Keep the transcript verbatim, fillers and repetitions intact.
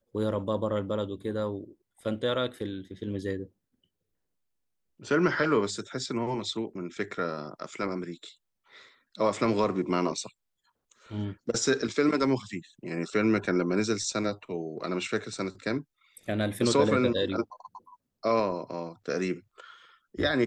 ويهرب بقى بره البلد وكده و... فانت ايه رايك في ال- في فيلم زي ده؟ فيلم حلو، بس تحس ان هو مسروق من فكرة افلام امريكي او افلام غربي بمعنى اصح. امم. بس الفيلم دمه خفيف، يعني الفيلم كان لما نزل سنة، وانا مش فاكر سنة كام. كان بس هو ألفين وثلاثة فيلم تقريبا. اه اه تقريبا. يعني